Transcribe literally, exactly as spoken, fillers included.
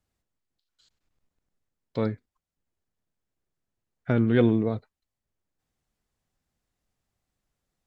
طيب. حلو، يلا اللي بعده.